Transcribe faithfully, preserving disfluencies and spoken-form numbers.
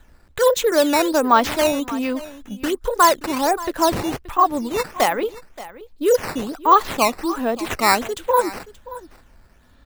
Don't you remember my saying to you, be polite to her because she's probably a fairy? You see, I saw through her disguise at once.